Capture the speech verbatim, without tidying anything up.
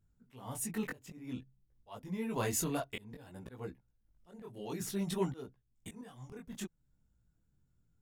Classical കച്ചേരിയിൽ പതിനേഴ് വയസ്സുള്ള എന്റെ അനന്തരവൾ തന്റെ വോയിസ് റേഞ്ച് കൊണ്ട് എന്നെ അമ്പരപ്പിച്ചു.